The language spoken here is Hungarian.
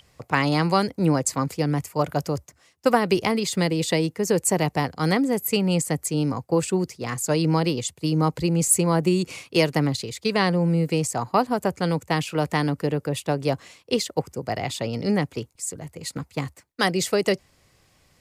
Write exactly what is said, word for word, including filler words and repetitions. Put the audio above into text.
A pályán nyolcvan filmet forgatott. További elismerései között szerepel a Nemzetszínésze cím, a Kossuth, Jászai Mari és Prima Primissima díj, érdemes és kiváló művész, a Halhatatlanok Társulatának örökös tagja, és október elsején ünnepli születésnapját. Már is folytatjuk.